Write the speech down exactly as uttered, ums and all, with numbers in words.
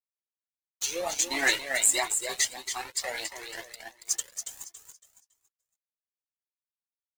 Geoengineering is the application of planetary and lunar chemistry.